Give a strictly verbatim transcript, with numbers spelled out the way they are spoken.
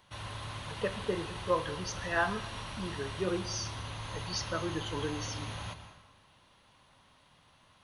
Le capitaine du port de Ouistreham, Yves Joris, a disparu de son domicile.